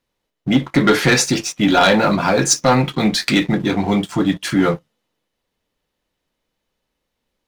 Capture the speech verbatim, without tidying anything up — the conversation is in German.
Wiebke befestigt die Leine am Halsband und geht mit ihrem Hund vor die Tür.